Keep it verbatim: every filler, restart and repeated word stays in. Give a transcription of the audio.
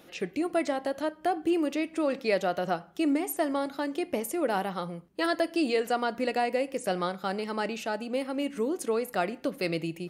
छुट्टियों पर जाता था तब भी मुझे ट्रोल किया जाता था कि मैं सलमान खान के पैसे उड़ा रहा हूँ। यहाँ तक कि ये इल्जामात भी लगाए गए कि सलमान खान ने हमारी शादी में हमें रोल्स रॉयस गाड़ी तोहफे में दी थी।